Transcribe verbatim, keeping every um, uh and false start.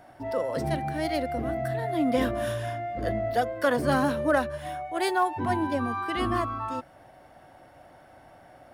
どうしたら帰れるかわからないんだよ。だからさ、ほら、俺のおっぽにでもくるまって。